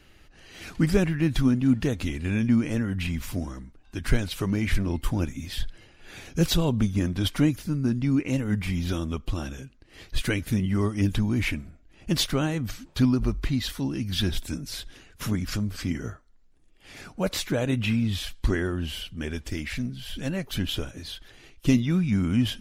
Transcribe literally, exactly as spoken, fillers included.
We've entered into a new decade and a new energy form, the transformational twenties. Let's all begin to strengthen the new energies on the planet, strengthen your intuition, and strive to live a peaceful existence, free from fear. What strategies, prayers, meditations, and exercise can you use